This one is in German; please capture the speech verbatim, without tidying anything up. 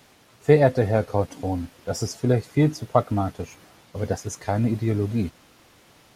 Verehrter Herr Caudron, das ist vielleicht viel zu pragmatisch, aber das ist keine Ideologie.